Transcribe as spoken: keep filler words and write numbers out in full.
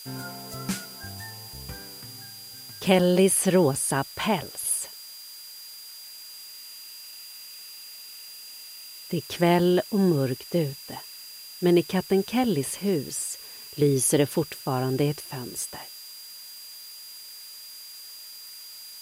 Kellys rosa päls. Det är kväll och mörkt ute, men i katten Kellys hus lyser det fortfarande i ett fönster.